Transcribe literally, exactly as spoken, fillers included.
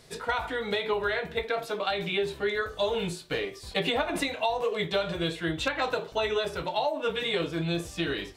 craft room makeover and picked up some ideas for your own space. If you haven't seen all that we've done to this room, check out the playlist of all of the videos in this series.